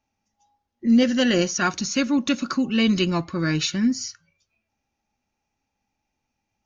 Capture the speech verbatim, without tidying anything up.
Nevertheless, after several difficult lending operations.